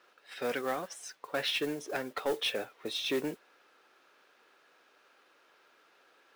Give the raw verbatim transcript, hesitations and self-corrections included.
Photographs, Questions and Culture with student